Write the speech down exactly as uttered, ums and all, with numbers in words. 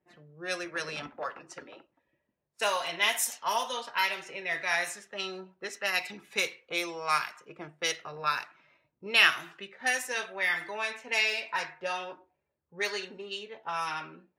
It's really, really important to me. So, and that's all those items in there, guys. This thing, this bag can fit a lot. It can fit a lot. Now, because of where I'm going today, I don't really need um,